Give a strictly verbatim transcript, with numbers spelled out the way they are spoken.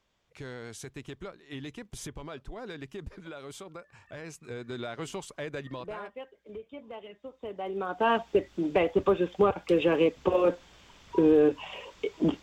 que cette équipe-là, et l'équipe, c'est pas mal toi, là, l'équipe de la ressource de, de la ressource aide alimentaire? Ben, en fait, l'équipe de la ressource aide alimentaire, c'est, ben, c'est pas juste moi, parce que j'aurais pas... Euh,